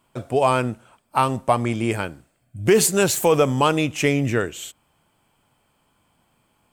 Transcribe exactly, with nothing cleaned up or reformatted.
Tagpuan ang pamilihan. Business for the money changers.